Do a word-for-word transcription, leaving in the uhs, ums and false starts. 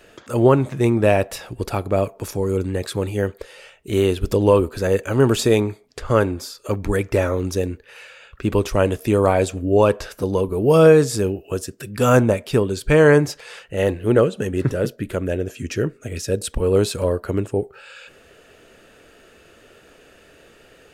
One thing that we'll talk about before we go to the next one here is with the logo, because I, I remember seeing tons of breakdowns and people trying to theorize what the logo was. Was it the gun that killed his parents? And who knows, maybe it does become that in the future. Like I said, spoilers are coming for